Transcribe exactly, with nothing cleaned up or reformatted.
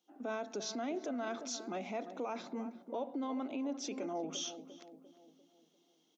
waard de sneintenachts mei hertklachten opnommen yn it sikehûs.